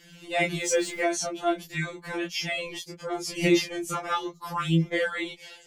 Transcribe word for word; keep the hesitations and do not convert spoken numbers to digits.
Yankees, as you guys sometimes do, kind of change the pronunciation and somehow cranberry